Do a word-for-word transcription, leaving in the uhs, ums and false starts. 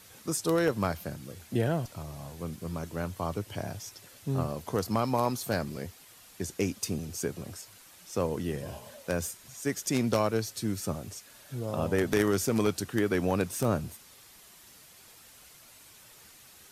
the story of my family. Yeah. Uh, when, when my grandfather passed. Mm. Uh, of course, my mom's family is eighteen siblings. So, yeah, that's sixteen daughters, two sons. Wow. Uh, they, they were similar to Kriya. They wanted sons.